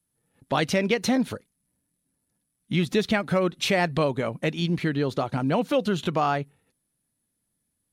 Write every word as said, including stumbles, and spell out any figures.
Buy ten, get ten free. Use discount code CHADBOGO at Eden Pure Deals dot com. No filters to buy.